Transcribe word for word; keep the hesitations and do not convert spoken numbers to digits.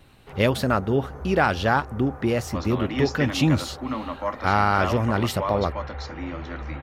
É o senador Irajá, do P S D do Tocantins. A jornalista Paula